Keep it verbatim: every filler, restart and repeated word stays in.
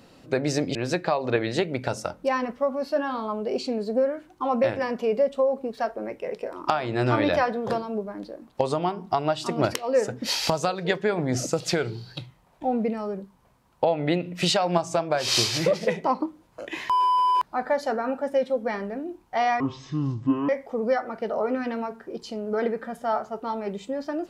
da bizim işimizi kaldırabilecek bir kasa. Yani profesyonel anlamda işimizi görür ama beklentiyi evet. de çok yükseltmemek gerekiyor. Aynen Tam öyle. Tam ihtiyacımız olan bu bence. O zaman anlaştık, anlaştık mı? Alıyorum. Pazarlık yapıyor muyuz? Satıyorum. on bin alırım. on bin fiş almazsam belki. Tamam. Arkadaşlar ben bu kasayı çok beğendim. Eğer siz de kurgu yapmak ya da oyun oynamak için böyle bir kasa satın almayı düşünüyorsanız